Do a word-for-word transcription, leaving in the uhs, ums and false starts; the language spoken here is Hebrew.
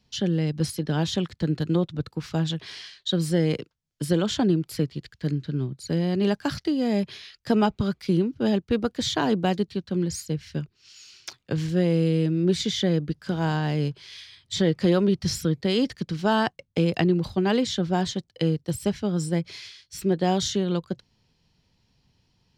של בסדרה של קטנטנות בתקופה של... עכשיו, זה, זה לא שאני המצאתי את קטנטנות, זה, אני לקחתי uh, כמה פרקים, ועל פי בקשה איבדתי אותם לספר. ומישהי שביקרה, uh, שכיום היא תסריטאית, כתבה, uh, אני מוכנה להישבע שאת uh, הספר הזה, סמדר שיר לא כתבה,